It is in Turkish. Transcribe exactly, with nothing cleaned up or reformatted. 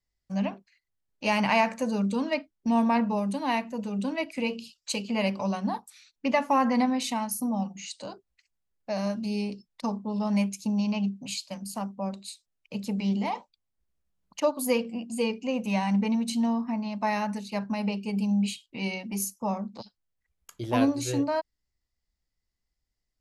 sanırım. Yani ayakta durduğun ve normal board'un ayakta durduğun ve kürek çekilerek olanı. Bir defa deneme şansım olmuştu. Ee, bir topluluğun etkinliğine gitmiştim support ekibiyle. Çok zevkli, zevkliydi yani. Benim için o hani bayağıdır yapmayı beklediğim bir, e, bir spordu. Onun İleride de dışında